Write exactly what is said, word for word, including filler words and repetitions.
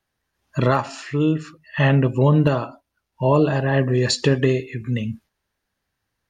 Ralph and Wanda all arrived yesterday evening.